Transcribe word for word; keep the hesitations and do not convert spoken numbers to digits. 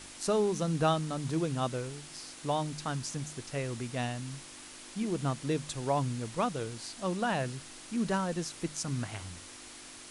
Souls undone, undoing others, long time since the tale began. You would not live to wrong your brothers, O lad, you died as fits a man.